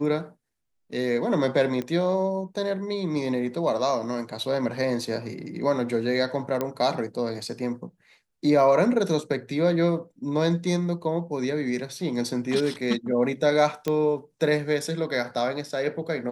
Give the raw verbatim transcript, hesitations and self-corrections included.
eh, bueno, me permitió tener mi, mi dinerito guardado, ¿no? En caso de emergencias. Y, y bueno, yo llegué a comprar un carro y todo en ese tiempo. Y ahora en retrospectiva yo no entiendo cómo podía vivir así, en el sentido de que yo ahorita gasto tres veces lo que gastaba en esa época y no